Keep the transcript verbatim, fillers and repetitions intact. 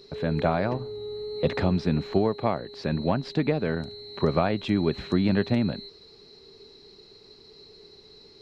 F M dial. It comes in four parts and once together provides you with free entertainment.